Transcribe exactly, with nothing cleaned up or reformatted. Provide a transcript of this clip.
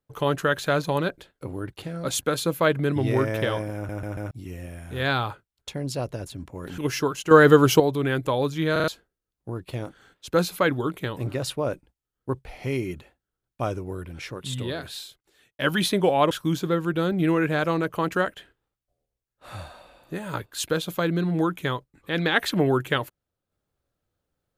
contracts has on it? A word count? A specified minimum yeah, word count. Yeah. Yeah. Turns out that's important. So a short story I've ever sold to an anthology has? Word count. Specified word count. And guess what? We're paid by the word in short stories. Yes. Every single auto exclusive I've ever done, you know what it had on that contract? Yeah, specified minimum word count and maximum word count.